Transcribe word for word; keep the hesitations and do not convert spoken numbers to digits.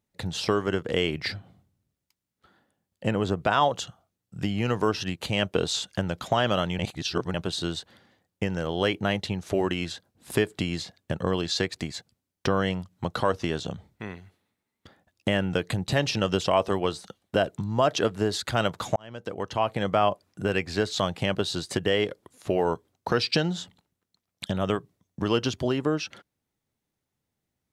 conservative age. And it was about the university campus and the climate on conservative campuses in the late nineteen forties, fifties, and early sixties during McCarthyism. Hmm. And the contention of this author was that much of this kind of climate that we're talking about that exists on campuses today for Christians and other religious believers